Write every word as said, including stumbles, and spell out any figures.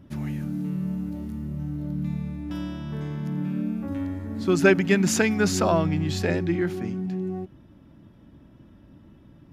So as they begin to sing this song and you stand to your feet,